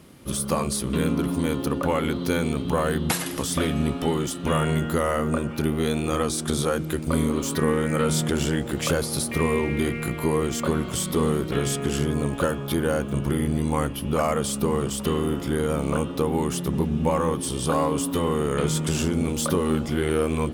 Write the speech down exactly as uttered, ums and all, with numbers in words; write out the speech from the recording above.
Станции в недрах метрополитена, проеб последний поезд, проникая внутривенно. Рассказать, как мир устроен, расскажи, как счастье строил, где какое, сколько стоит. Расскажи нам, как терять, но принимать удары стоя. Стоит ли оно того, чтобы бороться за устои? Расскажи нам, стоит ли оно